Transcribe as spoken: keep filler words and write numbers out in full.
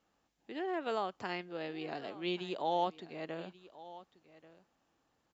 we don't have a lot of time where we are like really all together